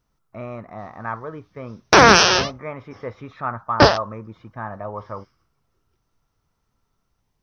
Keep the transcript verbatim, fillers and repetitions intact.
And uh, and I really think, and granted, she said she's trying to find out. Maybe she kind of that was her